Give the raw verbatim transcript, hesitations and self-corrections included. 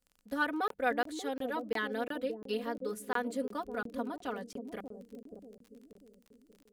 ଧର୍ମା ପ୍ରଡକ୍ସନର ବ୍ୟାନରରେ ଏହା ଦୋସାଂଝଙ୍କ ପ୍ରଥମ ଚଳଚ୍ଚିତ୍ର ।